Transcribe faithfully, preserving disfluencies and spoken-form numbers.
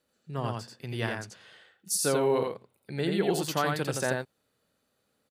not in the end. So maybe also trying to understand